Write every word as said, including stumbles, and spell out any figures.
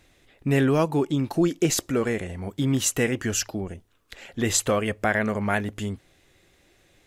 nel luogo in cui esploreremo i misteri più oscuri, le storie paranormali più